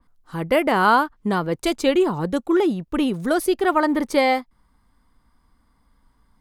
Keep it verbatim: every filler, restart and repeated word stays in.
அடடா! நான் வெச்ச செடி அதுக்குள்ள இப்படி இவ்ளோ சீக்கிரம் வளர்ந்துருச்சே!